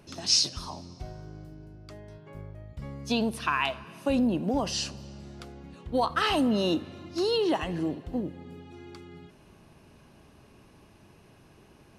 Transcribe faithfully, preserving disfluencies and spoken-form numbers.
的时候，精彩非你莫属，我爱你依然如故。